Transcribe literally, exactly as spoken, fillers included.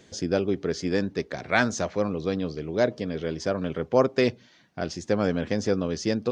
Hidalgo y presidente Carranza fueron los dueños del lugar quienes realizaron el reporte al sistema de emergencias novecientos.